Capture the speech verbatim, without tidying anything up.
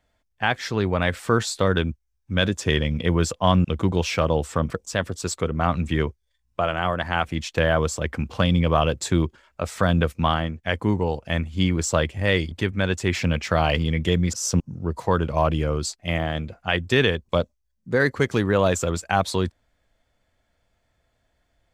Actually, when I first started meditating, it was on the Google shuttle from San Francisco to Mountain View, about an hour and a half each day. I was like complaining about it to a friend of mine at Google. And he was like, hey, give meditation a try. You know, gave me some recorded audios and I did it, but very quickly realized I was absolutely